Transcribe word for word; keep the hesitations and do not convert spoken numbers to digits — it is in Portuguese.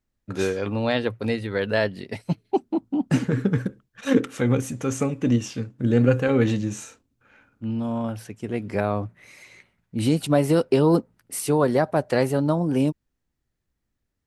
Ele não é japonês de verdade. Foi uma situação triste. Me lembro até hoje disso. Nossa, que legal. Gente, mas eu, eu, se eu olhar pra trás, eu não lembro.